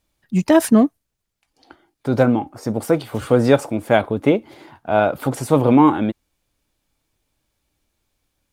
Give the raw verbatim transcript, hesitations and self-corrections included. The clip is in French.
Du taf, non? Totalement. C'est pour ça qu'il faut choisir ce qu'on fait à côté. Heu, faut que ça soit vraiment un mé